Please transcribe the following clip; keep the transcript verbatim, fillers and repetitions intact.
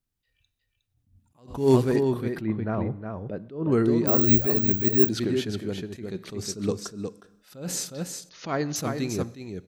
I'll go over it quickly now, but don't worry, I'll leave it in the video description if you want to take a closer look. First, find something